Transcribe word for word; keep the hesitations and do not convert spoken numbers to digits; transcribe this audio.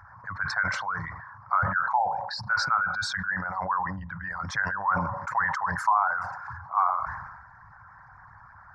and potentially uh, your colleagues. That's not a disagreement on where we need to be on January first, twenty twenty-five. Uh,